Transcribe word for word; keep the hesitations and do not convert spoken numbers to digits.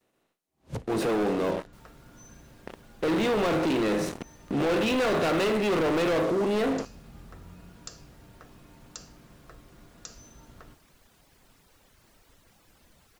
Un segundo. El Dibu Martínez. Molina, Otamendi, Romero, Acuña.